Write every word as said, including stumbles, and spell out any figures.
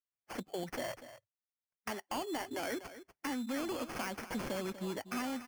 support it. And on that note, I'm really excited to share with you that I have